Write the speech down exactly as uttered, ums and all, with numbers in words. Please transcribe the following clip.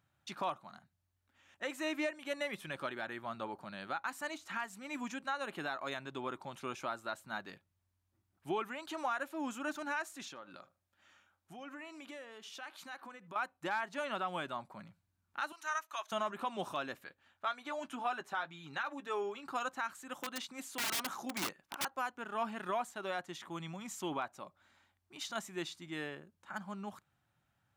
چی کار کنن. اگزیویر میگه نمیتونه کاری برای واندا بکنه و اصلا هیچ تضمینی وجود نداره که در آینده دوباره کنترلش رو از دست نده. وولورین که معرف حضورتون هست ان شاءالله. وولورین میگه شک نکنید باید درجا این آدمو اعدام کنیم. از اون طرف کاپیتان آمریکا مخالفه و میگه اون تو حال طبیعی نبوده و این کارا تقصیر خودش نیست و آدم خوبیه، فقط باید به راه راست هدایتش کنیم و این صحبتا. میشناسیدش دیگه، تنها نقطه